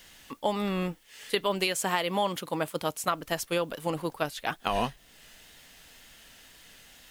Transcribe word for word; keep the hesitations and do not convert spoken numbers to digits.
om, typ om det är så här imorgon så kommer jag få ta ett snabbtest på jobbet. Hon är sjuksköterska. Ja.